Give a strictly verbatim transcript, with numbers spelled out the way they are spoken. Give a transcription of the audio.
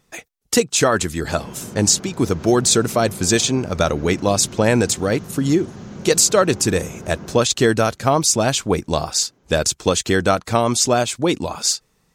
Take charge of your health and speak with a board-certified physician about a weight loss plan that's right for you. Get started today at plushcare.com slash weight loss. That's plushcare.com slash weight loss.